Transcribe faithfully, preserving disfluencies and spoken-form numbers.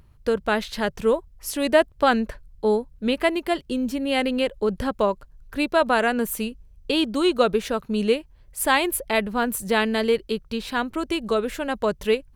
তোর পাশছাত্র শ্রীদত্ত পন্ত ও মেকানিক্যাল ইঞ্জিনিয়ারিংয়ের অধ্যাপক কৃপা বারাণসী এই দুই গবেষক মিলে সায়েন্স অ্যাডভান্স জার্নালের একটি সাম্প্রতিক গবেষণাপত্রে